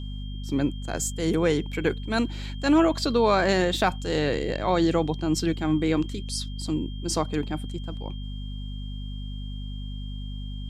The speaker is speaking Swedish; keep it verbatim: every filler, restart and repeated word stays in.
som en så här stay away-produkt. Men den har också då eh, chatt eh, A I-roboten så du kan be om tips som, med saker du kan få titta på.